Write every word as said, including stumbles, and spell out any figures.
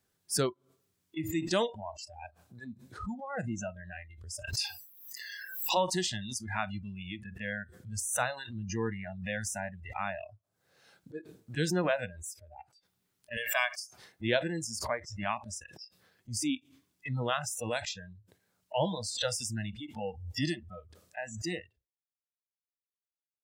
So if they don't watch that, then who are these other ninety percent? Politicians would have you believe that they're the silent majority on their side of the aisle. But there's no evidence for that. And in fact, the evidence is quite to the opposite. You see, in the last election, almost just as many people didn't vote as did.